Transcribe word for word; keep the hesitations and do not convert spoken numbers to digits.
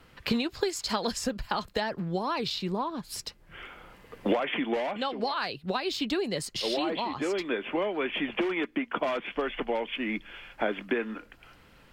Can you please tell us about that? Why she lost? Why she lost? No, why? Why is she doing this? She why lost. Why is she doing this? Well, she's doing it because, first of all, she has been